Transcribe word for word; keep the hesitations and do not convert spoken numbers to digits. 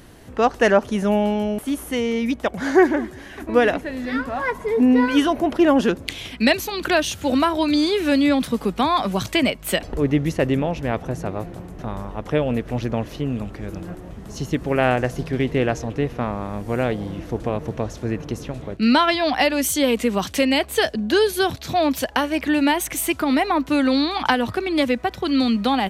portent alors qu'ils ont six et huit ans. Voilà. Ça les gêne pas. Ils ont compris l'enjeu. Même son de cloche pour Maromi, venu entre copains voir Tenet. Au début ça démange, mais après ça va. Enfin, après on est plongé dans le film, donc, euh, donc si c'est pour la, la sécurité et la santé, enfin voilà, il faut pas, faut pas se poser de questions, quoi. Marion, elle aussi, a été voir Tenet. deux heures trente avec le masque, c'est quand même un peu long. Alors comme il n'y avait pas trop de monde dans la